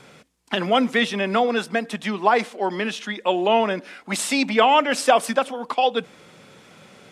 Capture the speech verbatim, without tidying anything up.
and one vision, and no one is meant to do life or ministry alone. And we see beyond ourselves. See, that's what we're called to do.